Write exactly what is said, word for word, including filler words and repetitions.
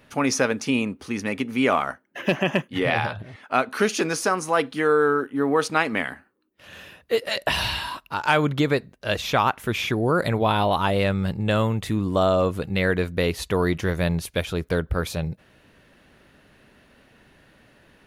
twenty seventeen, please make it V R. Yeah. Uh, Christian, this sounds like your your worst nightmare. It, it, I would give it a shot for sure. And while I am known to love narrative-based, story-driven, especially third-person,